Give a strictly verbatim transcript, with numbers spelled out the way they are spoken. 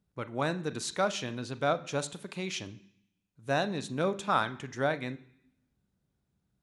But when the discussion is about justification, then is no time to drag in